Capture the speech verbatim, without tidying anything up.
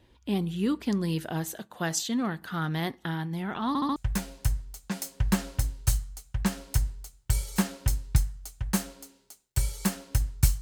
And you can leave us a question or a comment on there all.